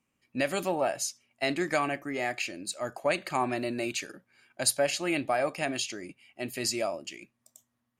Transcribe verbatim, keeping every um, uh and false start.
Nevertheless, endergonic reactions are quite common in nature, especially in biochemistry and physiology.